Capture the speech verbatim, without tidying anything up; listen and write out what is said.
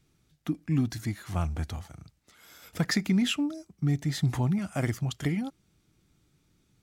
του Λούντβιγκ βαν Μπετόβεν. Θα ξεκινήσουμε με τη συμφωνία αριθμός τρία